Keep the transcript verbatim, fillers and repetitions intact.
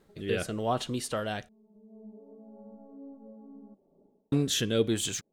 yeah. this and watch me start acting. Shinobu's just